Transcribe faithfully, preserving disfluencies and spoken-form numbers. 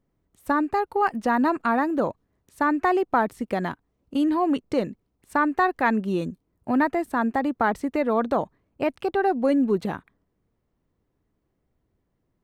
ᱥᱟᱱᱛᱟᱲ ᱠᱚᱣᱟᱜ ᱡᱟᱱᱟᱢ ᱟᱲᱟᱝ ᱫᱚ ᱥᱟᱱᱛᱟᱞᱤ ᱯᱟᱹᱨᱥᱤ ᱠᱟᱱᱟ᱾ ᱤᱧᱦᱚᱸ ᱢᱤᱫᱴᱮᱱ ᱥᱟᱱᱛᱟᱲ ᱠᱟᱱ ᱜᱤᱭᱟᱹᱧ, ᱚᱱᱟᱛᱮ ᱥᱟᱱᱛᱟᱲᱤ ᱯᱟᱹᱨᱥᱤ ᱛᱮ ᱨᱚᱲ ᱫᱚ ᱮᱴᱠᱮᱴᱚᱬᱮ ᱵᱟᱹᱧ ᱵᱩᱡᱷᱟ᱾